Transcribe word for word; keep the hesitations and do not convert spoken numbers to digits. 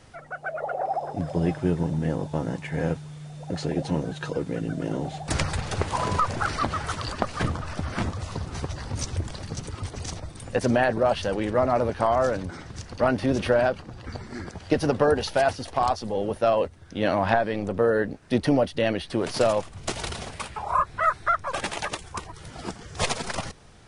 Blake, we have a male up on that trap. Looks like it's one of those color banded males. It's a mad rush that we run out of the car and run to the trap, get to the bird as fast as possible without, you know, having the bird do too much damage to itself.